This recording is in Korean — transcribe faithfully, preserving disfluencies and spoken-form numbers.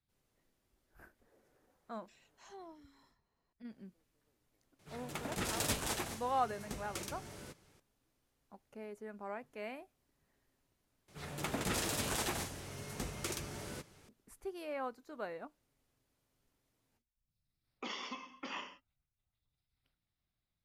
어. 응, 응. 어, 그래? 너가 내는 거야, 먼저? 오케이, 질문 바로 할게. 스틱이에요, 쭈쭈바예요?